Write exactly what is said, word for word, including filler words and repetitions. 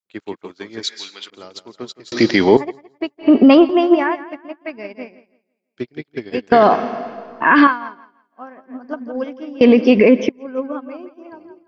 की फोटोज़ है ये स्कूल में जो क्लास फोटोज़ खींचती थी वो? अरे पिक नहीं, नहीं यार पिकनिक पे गए थे। पिकनिक पे गए एक थे? हाँ, और मतलब बोल के ये लेके गए थे वो लोग हमें कि हम